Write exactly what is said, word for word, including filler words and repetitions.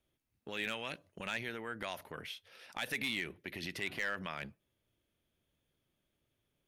Well, you know what? When I hear the word golf course, I think of you because you take care of mine.